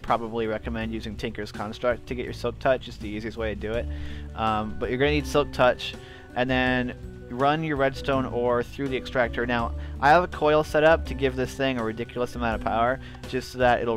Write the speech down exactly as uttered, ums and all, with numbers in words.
probably recommend using Tinker's Construct to get your Silk Touch. It's the easiest way to do it. Um, but you're going to need Silk Touch, and then run your redstone ore through the extractor. Now, I have a coil set up to give this thing a ridiculous amount of power, just so that it'll